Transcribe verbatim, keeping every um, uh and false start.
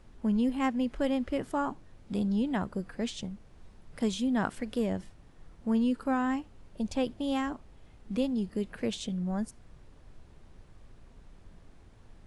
When you have me put in pitfall, then you not good Christian, 'cause you not forgive. When you cry and take me out, then you good Christian once.